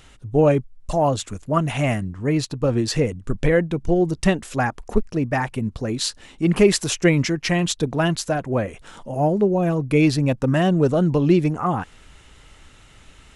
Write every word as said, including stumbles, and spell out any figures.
The boy paused with one hand raised above his head, prepared to pull the tent flap quickly back in place in case the stranger chanced to glance that way, all the while gazing at the man with unbelieving eyes.